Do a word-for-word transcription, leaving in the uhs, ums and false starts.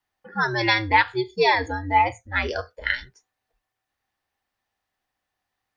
کاملا دقیقی از آن دست نیافته‌اند.